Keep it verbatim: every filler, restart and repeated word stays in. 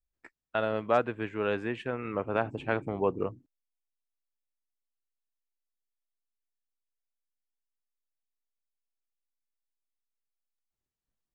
انا من بعد فيجواليزيشن ما فتحتش حاجه في مبادره.